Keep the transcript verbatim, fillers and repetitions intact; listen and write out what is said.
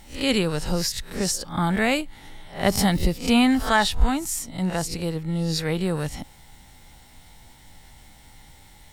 Idiot with host Chris Andre. At ten fifteen, Flashpoints, investigative news radio with